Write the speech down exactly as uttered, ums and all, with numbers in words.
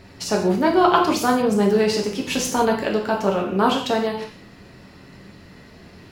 Głównego, a tuż za nim znajduje się taki przystanek edukator na życzenie.